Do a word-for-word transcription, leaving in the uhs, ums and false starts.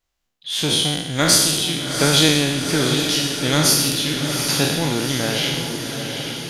Ce sont l'Institut d'ingénierie théorique et l'Institut de traitement de l'image.